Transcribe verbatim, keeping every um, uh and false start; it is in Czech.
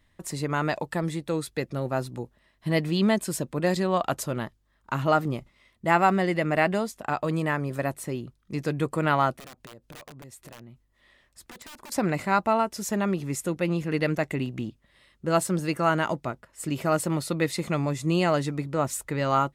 že máme okamžitou zpětnou vazbu. Hned víme, co se podařilo a co ne. A hlavně, dáváme lidem radost a oni nám ji vracejí. Je to dokonalá terapie pro obě strany. Zpočátku jsem nechápala, co se na mých vystoupeních lidem tak líbí. Byla jsem zvyklá naopak. Slýchala jsem o sobě všechno možný, ale že bych byla skvělá,